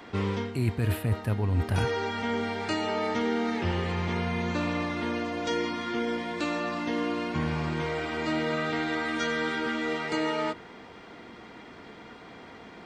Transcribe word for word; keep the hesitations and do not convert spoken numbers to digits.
e perfetta volontà.